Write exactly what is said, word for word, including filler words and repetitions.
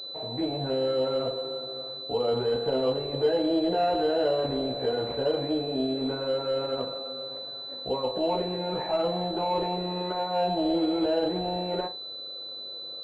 بها وابتغ بين ذلك سبيلا وقل الحمد لله الذي